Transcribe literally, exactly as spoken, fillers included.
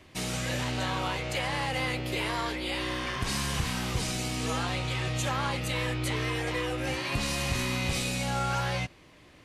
I know I didn't kill you like you tried to do to me.